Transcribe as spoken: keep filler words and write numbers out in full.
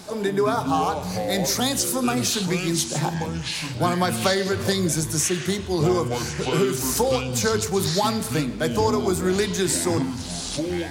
into our heart, and transformation begins to happen. One of my favorite things is to see people who have who thought church was one thing. They thought it was religious or